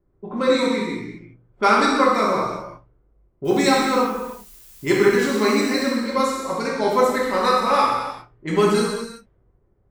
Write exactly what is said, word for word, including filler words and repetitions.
भुखमरी होती थी, फैमिन पड़ता था, वो भी याद करो। ये ब्रिटिशर्स वही थे जब इनके पास अपने कॉफर्स में खाना था, इमरजेंसी